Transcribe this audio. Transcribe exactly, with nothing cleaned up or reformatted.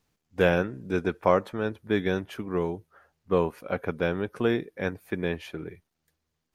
Then the department began to grow, both academically and financially.